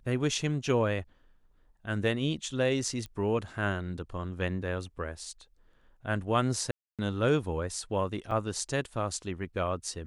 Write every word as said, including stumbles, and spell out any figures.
They wish him joy, and then each lays his broad hand upon Vendale's breast, and one says in a low voice, while the other steadfastly regards him,